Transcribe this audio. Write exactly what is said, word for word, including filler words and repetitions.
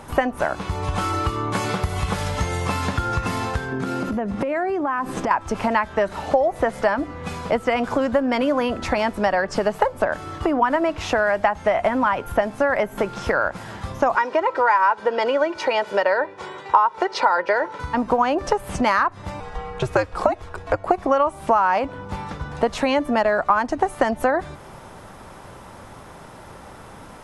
sensor. The very last step to connect this whole system is to include the Mini-Link transmitter to the sensor. We want to make sure that the Enlight sensor is secure. So I'm going to grab the Mini-Link transmitter off the charger. I'm going to snap just a quick, a quick little slide the transmitter onto the sensor.